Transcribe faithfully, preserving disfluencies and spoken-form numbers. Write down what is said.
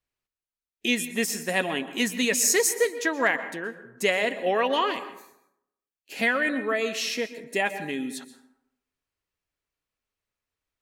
Is this is the headline. Is the assistant director dead or alive? Karen Ray Schick Deaf News.